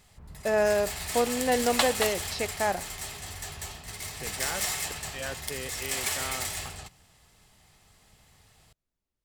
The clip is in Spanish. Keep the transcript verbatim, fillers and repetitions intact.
Uh, ponle el nombre de Checar. Checar, C H E K.